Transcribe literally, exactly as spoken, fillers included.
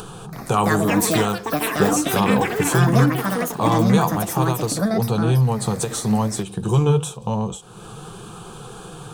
da, wo wir uns hier jetzt gerade auch befinden. Ähm, ja, mein Vater hat das Unternehmen neunzehnhundertsechsundneunzig gegründet. Äh,